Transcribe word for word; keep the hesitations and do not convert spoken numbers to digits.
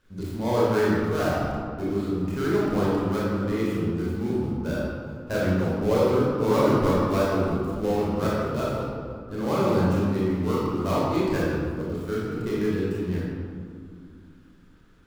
The smaller grain of grass, it was a material point of recommendation of this movement that, having no boiler or other part vital to the flow and pressure vessel, an oil engine may be worked without the attendance of a sophisticated engineer.